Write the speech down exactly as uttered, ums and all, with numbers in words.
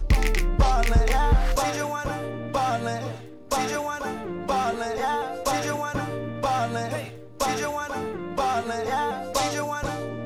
ballin', yeah. She just wanna ballin', she just wanna ballin', yeah. She just wanna ballin', she just wanna ballin', yeah. She just wanna